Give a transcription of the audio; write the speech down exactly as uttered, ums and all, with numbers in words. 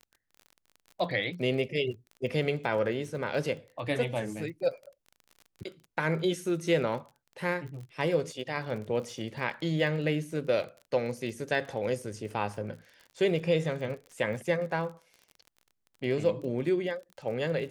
OK 你你可以你可以明白我的意思吗？而且 OK，这明白明白。只是一个一单一事件哦，它嗯哼还有其他很多其他一样类似的东西是在同一时期发生的，所以你可以想想想象到，比如说嗯五六样同样的一